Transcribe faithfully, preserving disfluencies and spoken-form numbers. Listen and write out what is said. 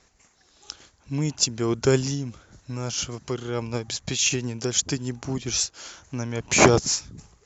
мы тебя удалим нашего программного обеспечения дальше ты не будешь с нами общаться